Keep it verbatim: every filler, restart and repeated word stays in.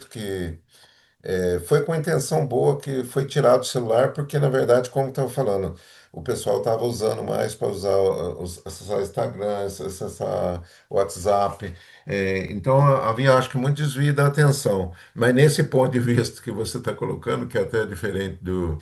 que é, foi com intenção boa que foi tirado o celular, porque na verdade, como estava falando, o pessoal estava usando mais para usar o- os- acessar o Instagram, acessar o WhatsApp. É, então havia, acho que, muito desvio da atenção. Mas nesse ponto de vista que você está colocando, que é até diferente do